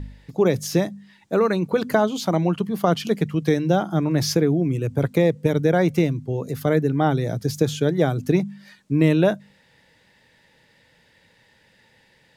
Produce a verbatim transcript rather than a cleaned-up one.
sicurezze, e allora in quel caso sarà molto più facile che tu tenda a non essere umile, perché perderai tempo e farai del male a te stesso e agli altri nel